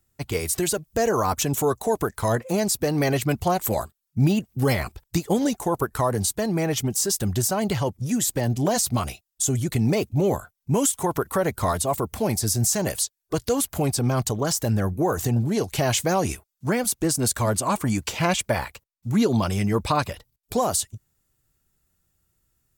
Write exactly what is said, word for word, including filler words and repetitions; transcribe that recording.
Decades, there's a better option for a corporate card and spend management platform. Meet Ramp, the only corporate card and spend management system designed to help you spend less money so you can make more. Most corporate credit cards offer points as incentives, but those points amount to less than their worth in real cash value. Ramp's business cards offer you cash back, real money in your pocket. Plus,